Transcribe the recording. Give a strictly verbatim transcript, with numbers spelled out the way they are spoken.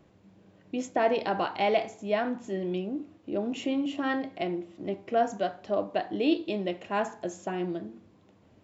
we studied about Alex Yam Ziming, Yeo Shih Yun and Nicholas Montague in the class assignment